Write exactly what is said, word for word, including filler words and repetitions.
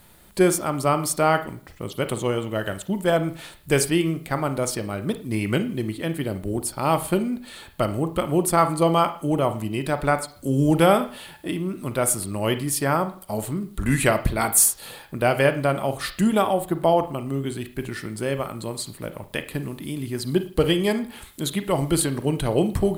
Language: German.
es am Samstag und das Wetter soll ja sogar ganz gut werden. Deswegen kann man das ja mal mitnehmen, nämlich entweder im Bootshafen, beim Bootshafen Sommer oder auf dem Vineta-Platz oder eben, und das ist neu dieses Jahr, auf dem Blücherplatz. Und da werden dann auch Stühle aufgebaut. Man möge sich bitte schön selber ansonsten vielleicht auch Decken und ähnliches mitbringen. Es gibt auch ein bisschen rundherum Programm.